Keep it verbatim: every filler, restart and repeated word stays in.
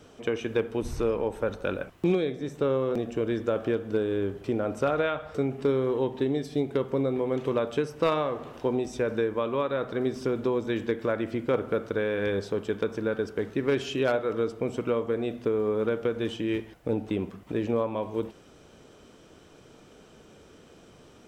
Și-au și depus ofertele. Nu există niciun risc de a pierde finanțarea. Sunt optimist fiindcă până în momentul acesta Comisia de Evaluare a trimis douăzeci de clarificări către societățile respective și iar răspunsurile au venit repede și în timp. Deci nu am avut